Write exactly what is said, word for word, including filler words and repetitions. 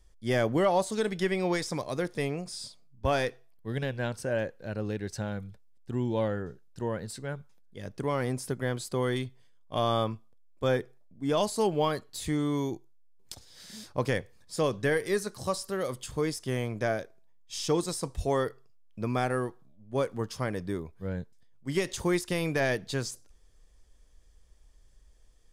Yeah, we're also going to be giving away some other things, but we're going to announce that at a later time through our through our Instagram. Yeah, through our Instagram story. Um, but we also want to Okay, so there is a cluster of Choice Gang that shows us support no matter what we're trying to do. Right. We get Choice Gang that just